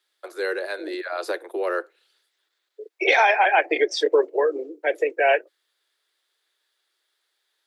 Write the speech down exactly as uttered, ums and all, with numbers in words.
there to end the uh, second quarter. Yeah, I, I think it's super important. I think that